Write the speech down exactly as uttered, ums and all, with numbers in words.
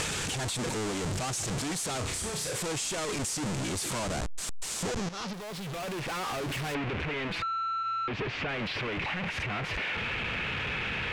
catching all of your bus to do so. The first show in Sydney is Friday. More than half of Aussie voters are okay with the P M's stage three tax cuts.